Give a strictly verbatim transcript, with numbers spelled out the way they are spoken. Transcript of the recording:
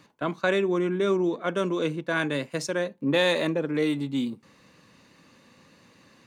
Tamxarit woni lewru adandu e hitande hesre nde e nder leydi ndi